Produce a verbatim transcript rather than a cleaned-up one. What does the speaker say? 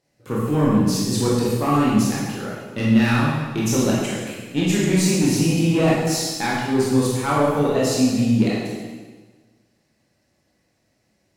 Performance is what defines Acura, and now it's electric. Introducing the Z D X, Acura's most powerful S U V yet.